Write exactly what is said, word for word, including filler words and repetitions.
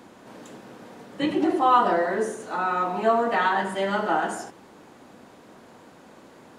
Thinking of fathers, um, we all are dads, they love us.